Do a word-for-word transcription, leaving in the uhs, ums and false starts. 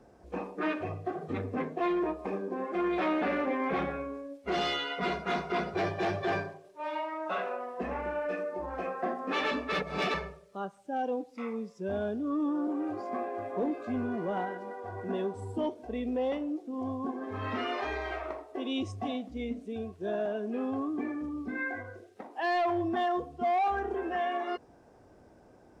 Passaram-se os anos, continua meu sofrimento, triste desengano é o meu tormento.